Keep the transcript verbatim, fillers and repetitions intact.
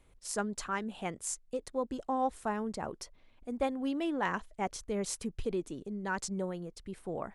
Some time hence it will be all found out, and then we may laugh at their stupidity in not knowing it before.